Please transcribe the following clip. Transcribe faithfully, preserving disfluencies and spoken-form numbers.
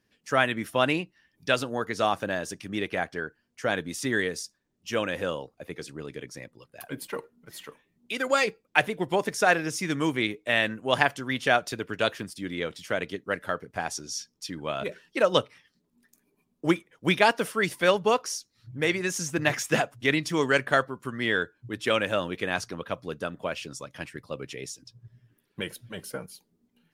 trying to be funny doesn't work as often as a comedic actor trying to be serious. Jonah Hill, I think, is a really good example of that. It's true. It's true. Either way, I think we're both excited to see the movie, and we'll have to reach out to the production studio to try to get red carpet passes to, uh, yeah. you know, look, we, we got the free Phil books. Maybe this is the next step, getting to a red carpet premiere with Jonah Hill, and we can ask him a couple of dumb questions like Country Club adjacent. Makes, makes sense.